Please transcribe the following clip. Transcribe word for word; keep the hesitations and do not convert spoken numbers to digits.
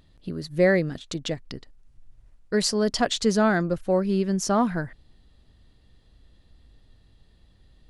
He was very much dejected. Ursula touched his arm before he even saw her.